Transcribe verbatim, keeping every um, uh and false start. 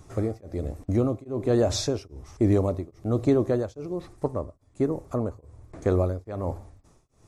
experiencia tienen. Yo no quiero que haya sesgos idiomáticos, no quiero que haya sesgos por nada. Quiero al mejor, que el valenciano